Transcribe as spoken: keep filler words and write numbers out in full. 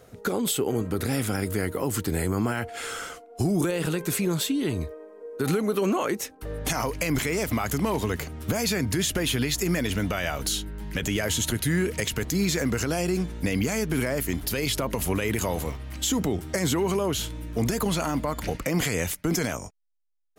kansen om het bedrijf waar ik werk over te nemen. Maar hoe regel ik de financiering? Dat lukt me toch nooit? Nou, M G F maakt het mogelijk. Wij zijn de specialist in management buyouts. Met de juiste structuur, expertise en begeleiding neem jij het bedrijf in twee stappen volledig over. Soepel en zorgeloos. Ontdek onze aanpak op m g f punt n l.